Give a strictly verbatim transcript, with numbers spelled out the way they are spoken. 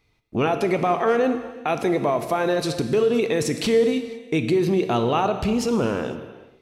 When I think about earning, I think about financial stability and security. It gives me a lot of peace of mind.